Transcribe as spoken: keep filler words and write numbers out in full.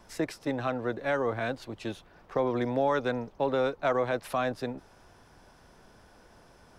sixteen hundred arrowheads, which is probably more than all the arrowhead finds in